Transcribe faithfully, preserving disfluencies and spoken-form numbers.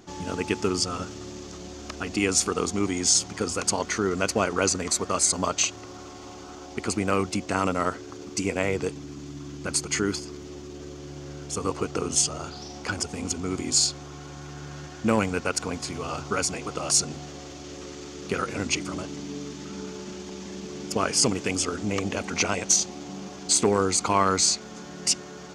You know, they get those uh, ideas for those movies because that's all true, and that's why it resonates with us so much. Because we know deep down in our D N A that that's the truth. So they'll put those uh, kinds of things in movies, knowing that that's going to uh, resonate with us and get our energy from it. That's why so many things are named after giants. Stores, cars,